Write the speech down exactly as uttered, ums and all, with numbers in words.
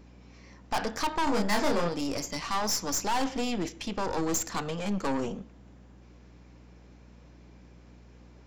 But the couple were never lonely, as their house was lively with people always coming and going.